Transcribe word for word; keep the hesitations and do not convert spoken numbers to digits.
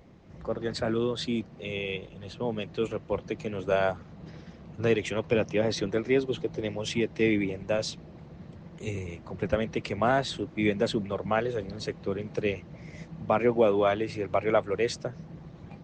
Cordial saludo. Sí, eh, en estos momentos reporte que nos da la Dirección Operativa de Gestión del Riesgo es que tenemos siete viviendas eh, completamente quemadas, viviendas subnormales, hay en el sector entre Barrio Guaduales y el Barrio La Floresta.